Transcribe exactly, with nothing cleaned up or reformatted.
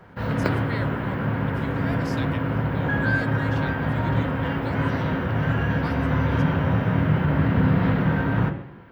That's it for me, everyone. If you have a second, I would really appreciate it if you could leave a